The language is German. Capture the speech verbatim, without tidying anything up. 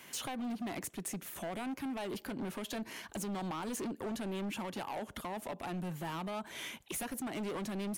Schreibung nicht mehr explizit fordern kann, weil ich könnte mir vorstellen, also normales Unternehmen schaut ja auch drauf, ob ein Bewerber, ich sage jetzt mal in die Unternehmens